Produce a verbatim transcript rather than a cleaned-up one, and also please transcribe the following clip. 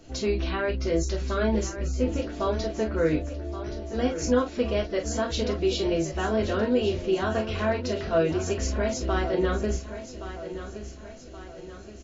Two characters define the specific fault of the group. Let's not forget that such a division is valid only if the other character code is expressed by the numbers